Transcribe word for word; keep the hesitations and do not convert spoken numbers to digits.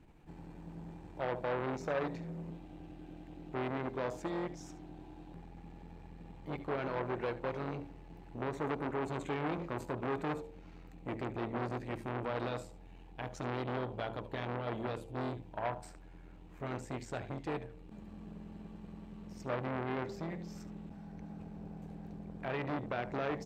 or pyrrhonicide, premium class seats, eco and audio drive button. Most of the controls on steering comes with Bluetooth. You can play music, your phone, wireless, X M radio, backup camera, U S B, aux. Front seats are heated. Sliding rear seats, L E D backlights.